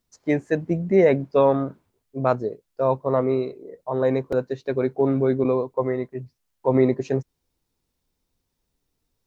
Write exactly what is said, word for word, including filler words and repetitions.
স্কিলসের দিক দিয়ে একদম বাজে। তখন আমি অনলাইনে খোঁজার চেষ্টা করি কোন বইগুলো কমিউনিকেশন কমিউনিকেশন